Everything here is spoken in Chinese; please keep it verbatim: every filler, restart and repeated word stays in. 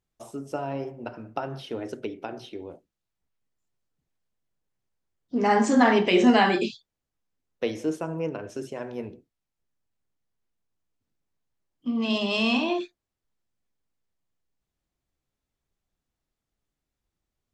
是在南半球还是北半球啊？南是哪里？北是哪里？北是上面，南是下面。你